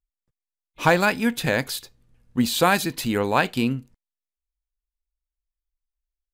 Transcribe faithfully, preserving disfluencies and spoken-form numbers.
Highlight your text, resize it to your liking,